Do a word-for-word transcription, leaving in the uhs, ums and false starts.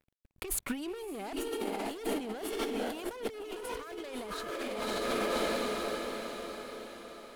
કે streaming apps એક દિવસ કેબલ ટીવીનો સ્થાન લઈ લેશે.